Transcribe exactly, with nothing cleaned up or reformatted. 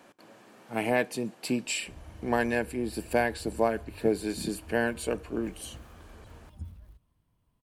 I had to teach my nephews the facts of life because his parents are prudes.